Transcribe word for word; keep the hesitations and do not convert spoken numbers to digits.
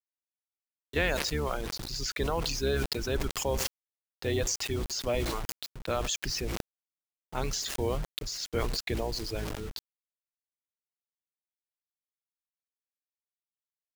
Ja, ja, T O eins. Das ist genau dieselbe, derselbe Prof, der jetzt T O zwei macht. Da habe ich ein bisschen Angst vor, dass es bei uns genauso sein wird.